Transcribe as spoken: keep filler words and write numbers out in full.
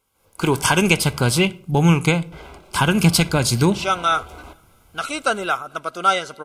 그리고 다른 개체까지 머물게 다른 개체까지도